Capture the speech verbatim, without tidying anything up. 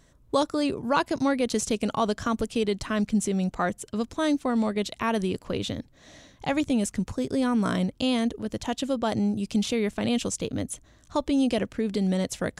Luckily, Rocket Mortgage has taken all the complicated, time-consuming parts of applying for a mortgage out of the equation. Everything is completely online, and with the touch of a button, you can share your financial statements, helping you get approved in minutes for a